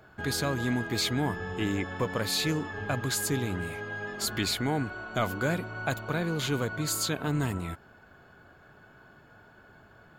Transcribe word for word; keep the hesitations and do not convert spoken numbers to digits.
писал ему письмо и попросил об исцелении. С письмом Авгарь отправил живописца Ананию.